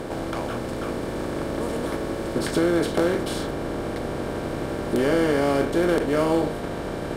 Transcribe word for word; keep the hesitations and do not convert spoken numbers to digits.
Let's do this, peeps. Yeah, I did it, y'all.